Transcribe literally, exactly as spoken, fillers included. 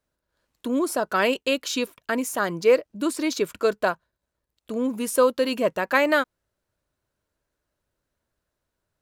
तूं सकाळीं एक शिफ्ट आनी सांजेर दुसरी शिफ्ट करता, तूं विसव तरी घेता काय ना?